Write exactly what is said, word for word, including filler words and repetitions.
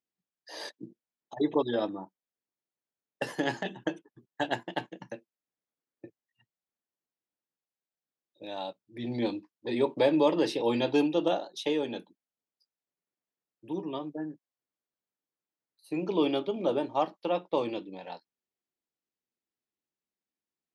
Ayıp oluyor ama. Ya, bilmiyorum. Ve yok ben bu arada şey oynadığımda da şey oynadım. Dur lan ben single oynadım da ben Hard Rock da oynadım herhâlde.